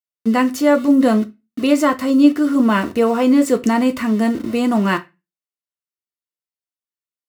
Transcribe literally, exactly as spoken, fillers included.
मोनदांथिया बुंदों बे जाथायनि गोहोमा बेवहायनो जोबनानै थांगोन बे नङा।